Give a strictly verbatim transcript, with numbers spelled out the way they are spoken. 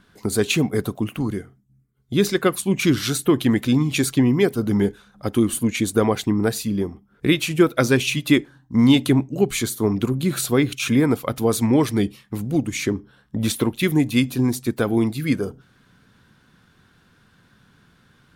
Зачем это культуре? Если, как в случае с жестокими клиническими методами, а то и в случае с домашним насилием, речь идет о защите неким обществом других своих членов от возможной в будущем деструктивной деятельности того индивида,